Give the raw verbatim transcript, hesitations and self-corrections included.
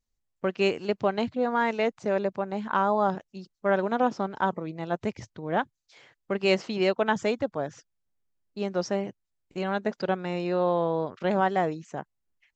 porque le pones crema de leche o le pones agua y por alguna razón arruina la textura, porque es fideo con aceite, pues, y entonces tiene una textura medio resbaladiza.